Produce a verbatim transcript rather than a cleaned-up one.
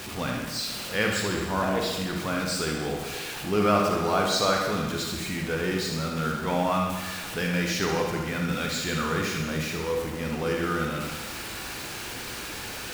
plants. Absolutely harmless to your plants. They will live out their life cycle in just a few days and then they're gone. They may show up again, the next generation may show up again later in a